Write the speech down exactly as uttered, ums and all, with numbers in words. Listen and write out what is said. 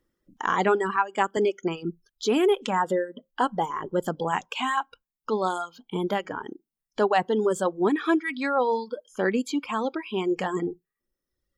I don't know how he got the nickname. Janet gathered a bag with a black cap, glove, and a gun. The weapon was a one hundred year old thirty-two caliber handgun.